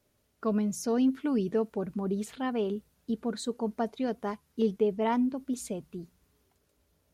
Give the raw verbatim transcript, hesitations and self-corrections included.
Comenzó influido por Maurice Ravel y por su compatriota Ildebrando Pizzetti.